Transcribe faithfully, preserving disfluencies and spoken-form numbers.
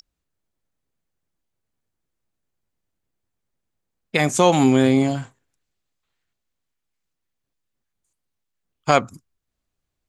แกงส้มอะไรเงี้ยครับ